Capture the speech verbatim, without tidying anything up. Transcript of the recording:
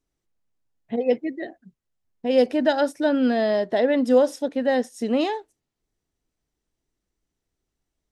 هي كده هي كده اصلا. آه، تقريبا دي وصفة كده صينية.